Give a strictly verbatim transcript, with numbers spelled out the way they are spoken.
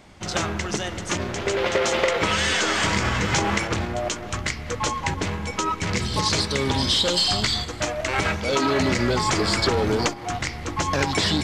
Presents. This is Dirty Shaker. My name is Mister Sterling. M T